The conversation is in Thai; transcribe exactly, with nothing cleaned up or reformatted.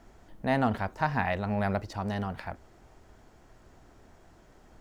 แน่นอนครับถ้าหายโรงแรมรับผิดชอบแน่นอนครับ